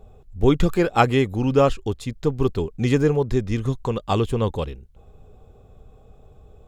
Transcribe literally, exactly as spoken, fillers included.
বৈঠকের আগে গুরুদাস ও চিত্তব্রত নিজেদের মধ্যে দীর্ঘক্ষণ আলোচনাও করেন